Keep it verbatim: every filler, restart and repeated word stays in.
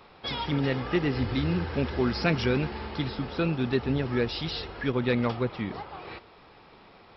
Criminalité des Yvelines contrôle cinq jeunes qu'ils soupçonnent de détenir du hashish, puis regagnent leur voiture.